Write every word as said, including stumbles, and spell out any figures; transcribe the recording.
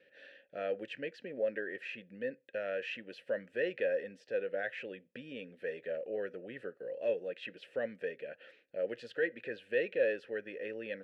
uh, which makes me wonder if she'd meant uh, she was from Vega instead of actually being Vega or the Weaver Girl. Oh, like she was from Vega, uh, which is great because Vega is where the alien